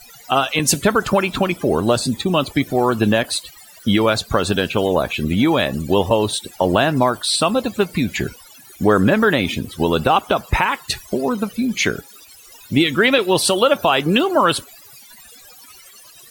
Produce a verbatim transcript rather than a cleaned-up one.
Uh, in September twenty twenty-four, less than two months before the next U S presidential election, the U N will host a landmark Summit of the Future, where member nations will adopt a pact for the future. The agreement will solidify numerous